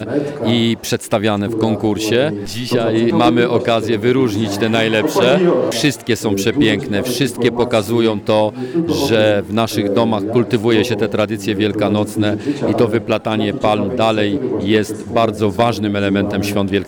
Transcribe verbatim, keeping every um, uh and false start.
i przedstawiane w konkursie. Dzisiaj mamy okazję wyróżnić te najlepsze. Wszystkie są przepiękne, wszystkie pokazują to, że w naszych domach kultywuje się te tradycje wielkanocne i to wyplatanie palm dalej jest bardzo ważnym elementem świąt wielkanocnych.